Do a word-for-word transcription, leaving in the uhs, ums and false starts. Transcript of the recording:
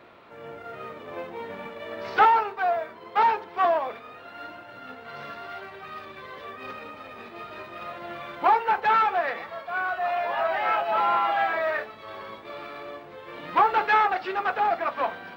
Salve, Bedford! Buon Natale! Buon Natale! Buon Natale, cinematografo!